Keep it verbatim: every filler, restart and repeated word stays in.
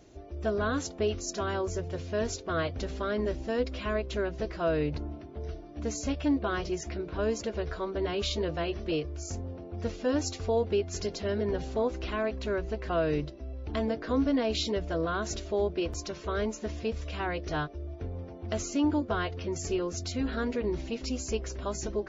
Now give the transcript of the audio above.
The last bit styles of the first byte define the third character of the code. The second byte is composed of a combination of eight bits. The first four bits determine the fourth character of the code. And the combination of the last four bits defines the fifth character. A single byte conceals two hundred fifty-six possible